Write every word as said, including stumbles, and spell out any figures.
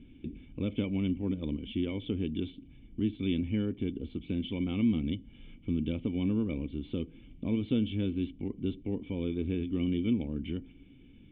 I left out one important element. She also had just recently inherited a substantial amount of money from the death of one of her relatives. So all of a sudden she has this, this portfolio that has grown even larger.